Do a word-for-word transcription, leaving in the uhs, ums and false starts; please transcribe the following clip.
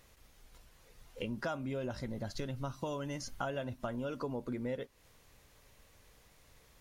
En cambio, las generaciones más jóvenes hablan español como primer